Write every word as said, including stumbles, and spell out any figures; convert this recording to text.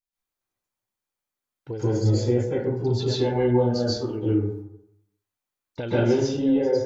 Pues no sé hasta qué punto sea muy bueno eso. Yo, tal vez sí